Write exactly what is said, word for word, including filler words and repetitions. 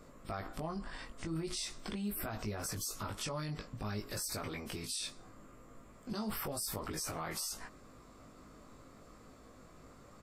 backbone to which three fatty acids are joined by ester linkage. Now phosphoglycerides.